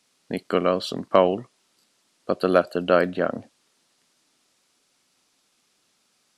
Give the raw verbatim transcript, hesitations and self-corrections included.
Nicholas and Paul, but the latter died young.